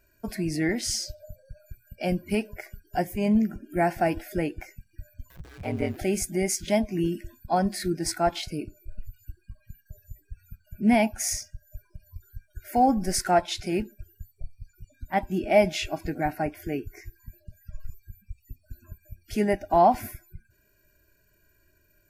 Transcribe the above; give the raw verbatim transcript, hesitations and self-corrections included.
tweezers and pick a thin graphite flake, and then place this gently onto the Scotch tape. Next, fold the Scotch tape at the edge of the graphite flake. Peel it off